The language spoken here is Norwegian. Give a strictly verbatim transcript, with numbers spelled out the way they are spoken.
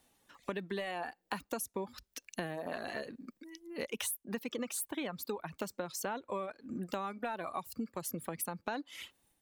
Og det ble etterspurt, eh, det fikk en ekstremt stor etterspørsel, og Dagbladet og Aftenposten for eksempel